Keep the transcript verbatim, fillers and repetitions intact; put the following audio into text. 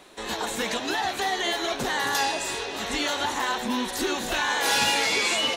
I think I'm living in the past. The other half moved too fast.